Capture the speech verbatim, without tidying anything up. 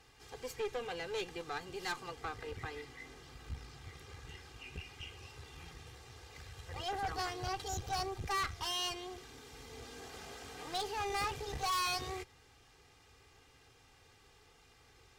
At least dito malamig, di ba? Hindi na ako magpapaypay. May huwag na chicken kain. May sana chicken.